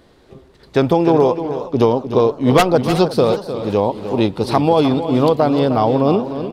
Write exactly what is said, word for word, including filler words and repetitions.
전통적으로, 그죠? 그 위반과 주석서, 그죠? 우리 그 산모와 윤호 단위에 나오는